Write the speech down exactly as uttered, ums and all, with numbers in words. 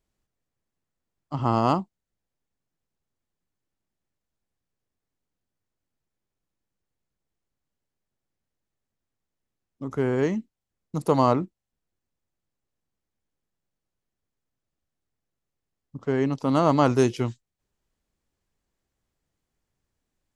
Ajá. Ok. No está mal. Ok, no está nada mal, de hecho.